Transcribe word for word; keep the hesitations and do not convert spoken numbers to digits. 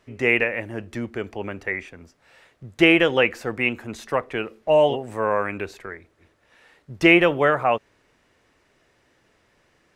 data and Hadoop implementations. Data lakes are being constructed all over our industry. Data warehouse